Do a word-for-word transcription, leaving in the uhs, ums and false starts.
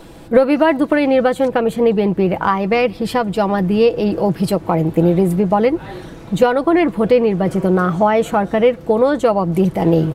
রবিবার দুপুরে নির্বাচন কমিশনে বিএনপির আয় ব্যয়ের হিসাব জমা দিয়ে এই অভিযোগ করেন তিনি। রিজভী বলেন, জনগণের ভোটে নির্বাচিত না হওয়ায় সরকারের কোনো জবাবদিহিতা নেই।